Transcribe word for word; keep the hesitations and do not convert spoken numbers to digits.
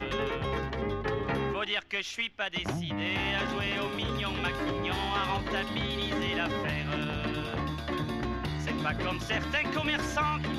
Faut dire que je suis pas décidé à jouer au mignon maquignon, à rentabiliser l'affaire. C'est pas comme certains commerçants qui